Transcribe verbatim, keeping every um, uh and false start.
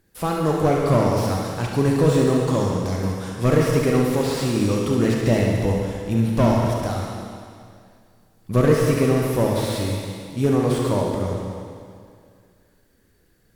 Fanno qualcosa, alcune cose non contano, vorresti che non fossi io, tu nel tempo, importa. Vorresti che non fossi, io non lo scopro.